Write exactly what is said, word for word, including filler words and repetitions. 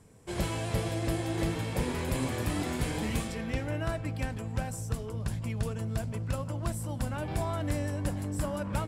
The engineer and I began to wrestle. He wouldn't let me blow the whistle when I wanted, so I bounced